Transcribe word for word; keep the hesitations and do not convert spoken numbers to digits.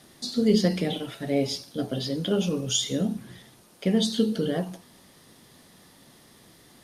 Estudis a què es refereix la present resolució queda estructurat